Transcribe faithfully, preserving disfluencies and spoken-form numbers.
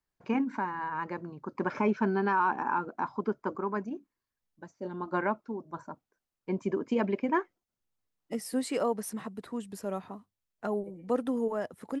كان فعجبني، كنت بخايفة ان انا أ- اخد التجربة دي، بس لما جربته واتبسطت. انتي دقتيه قبل كده؟ السوشي اه، بس ما حبيتهوش بصراحة. او برضو هو في كل